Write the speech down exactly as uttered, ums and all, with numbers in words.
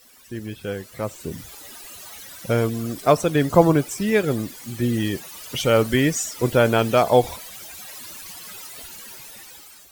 ziemlich äh, krass sind. Ähm, außerdem kommunizieren die Shelbys untereinander auch